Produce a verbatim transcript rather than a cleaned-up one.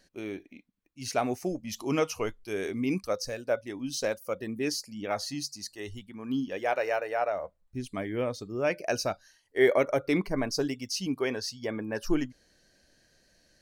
øh, islamofobisk undertrykte mindretal, der bliver udsat for den vestlige racistiske hegemoni, og jada, jada, jada, og pis mig i ører, og så videre, ikke? Altså, øh, og, og dem kan man så legitimt gå ind og sige, jamen naturligvis